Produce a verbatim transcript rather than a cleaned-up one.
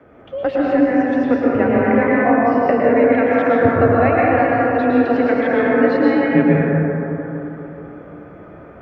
osiemnastej klasy fortepianu. Gram od drugiej klasy szkoły podstawowej, teraz jesteśmy w trzeciej klasy szkoły muzycznej.